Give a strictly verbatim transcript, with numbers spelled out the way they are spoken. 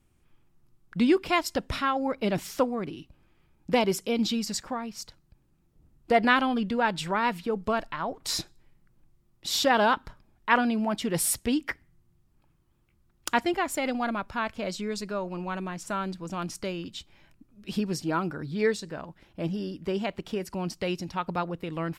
Do you catch the power and authority that is in Jesus Christ? That not only do I drive your butt out, shut up, I don't even want you to speak. I think I said in one of my podcasts years ago when one of my sons was on stage, he was younger, years ago, and he they had the kids go on stage and talk about what they learned